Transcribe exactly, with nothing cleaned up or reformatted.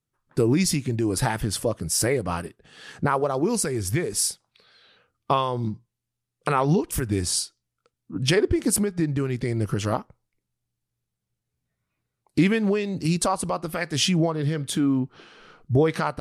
the least he can do is have his fucking say about it. Now, what I will say is this, um, and I looked for this. Jada Pinkett Smith didn't do anything to Chris Rock. Even when he talks about the fact that she wanted him to boycott